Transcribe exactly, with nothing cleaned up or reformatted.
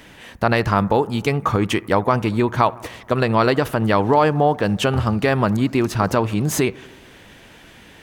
但係譚寶已經拒絕有關嘅要求。咁另外呢，一份由 Roy Morgan 進行嘅民意調查就顯示，